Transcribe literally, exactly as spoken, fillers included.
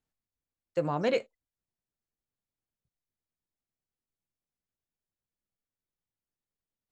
でもアメリ、